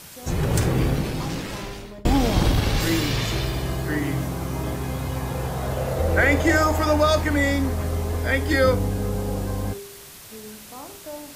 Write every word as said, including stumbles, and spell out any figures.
Breathe. Breathe. Thank you for the welcoming. Thank you.